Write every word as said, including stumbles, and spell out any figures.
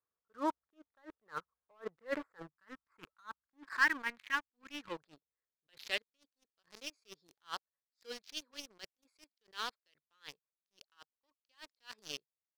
रूप की कल्पना और दृढ़ संकल्प से आपकी हर मंशा पूरी होगी, बशर्ते कि पहले से ही आप सुलझी हुई मति से चुनाव कर पाएं कि आपको क्या चाहिए।